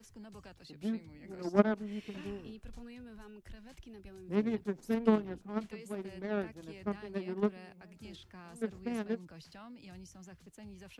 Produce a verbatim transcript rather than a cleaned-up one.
Na bogato się przyjmuje gości. I proponujemy wam krewetki na białym winie. I to jest takie danie, które Agnieszka serwuje swoim gościom i oni są zachwyceni zawsze.